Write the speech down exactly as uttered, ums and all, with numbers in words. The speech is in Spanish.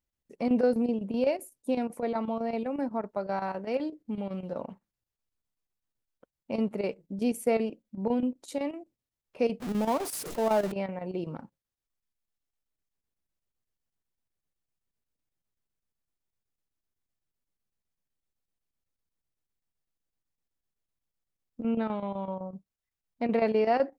En dos mil diez, ¿quién fue la modelo mejor pagada del mundo? Entre Gisele Bündchen, Kate Moss o Adriana Lima. No, en realidad